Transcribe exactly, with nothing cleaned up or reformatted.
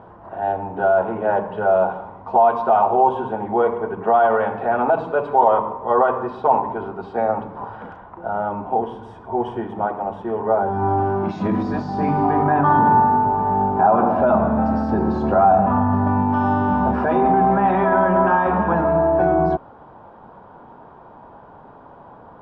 and uh, he had uh, Clydesdale horses, and he worked with a dray around town, and that's that's why I, I wrote this song, because of the sound um, horses, horseshoes make on a sealed road. He shifts his seat, remembering how it felt to sit astride a favourite mare at night when